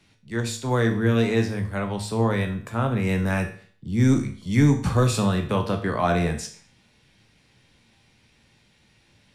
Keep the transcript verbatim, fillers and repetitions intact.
your story really is an incredible story in comedy, in that you you personally built up your audience.